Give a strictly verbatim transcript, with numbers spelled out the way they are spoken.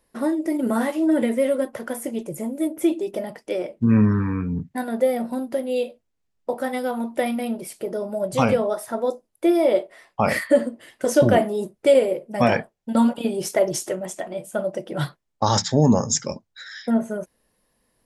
本当に周りのレベルが高すぎて全然ついていけなくて、うーん。なので本当にお金がもったいないんですけど、もう授はい。業はサボって、はい。図書おう。館に行って、なんはい。か、のんびりしたりしてましたね、その時は。あ、そうなんですか。そうそう。